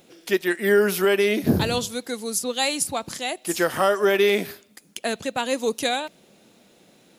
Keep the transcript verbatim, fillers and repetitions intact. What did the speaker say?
Get your ears ready. Alors je veux que vos oreilles soient prêtes. Get your heart ready. Euh, préparez vos cœurs.